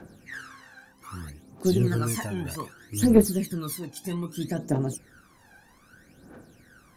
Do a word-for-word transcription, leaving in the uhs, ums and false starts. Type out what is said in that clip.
これでもなんかさ、うん、そう作業してた人のそう起点も聞いたって話。